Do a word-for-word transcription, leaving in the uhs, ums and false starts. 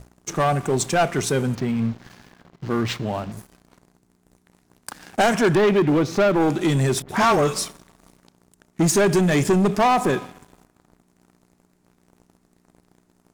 First Chronicles chapter seventeen, verse one. After David was settled in his palace, he said to Nathan the prophet,